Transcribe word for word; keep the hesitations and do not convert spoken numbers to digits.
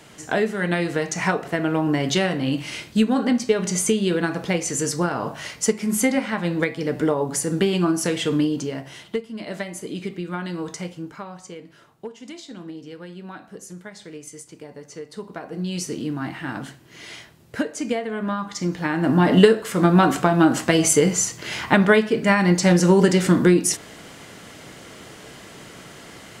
over and over to help them along their journey, you want them to be able to see you in other places as well. So consider having regular blogs and being on social media, looking at events that you could be running or taking part in, or traditional media where you might put some press releases together to talk about the news that you might have. Put together a marketing plan that might look from a month by month basis and break it down in terms of all the different routes.